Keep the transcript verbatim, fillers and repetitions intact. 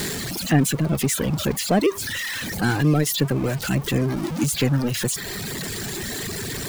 And so that obviously includes flooding. Uh, and most of the work I do is generally for